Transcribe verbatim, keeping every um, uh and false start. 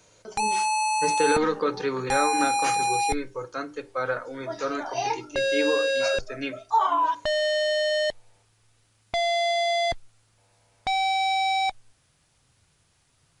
Este logro contribuirá a una contribución importante para un entorno competitivo y sostenible.